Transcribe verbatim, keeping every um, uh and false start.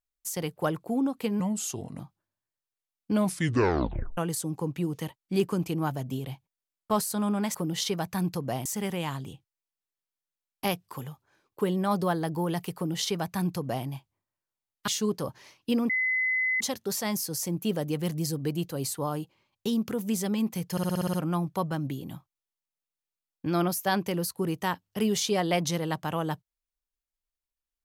essere qualcuno che non sono. Non fidare su un computer, gli continuava a dire. Possono non essere, conosceva tanto bene, essere reali. Eccolo, quel nodo alla gola che conosceva tanto bene. Asciutto, in un certo senso sentiva di aver disobbedito ai suoi e improvvisamente tornò un po' bambino. Nonostante l'oscurità, riuscì a leggere la parola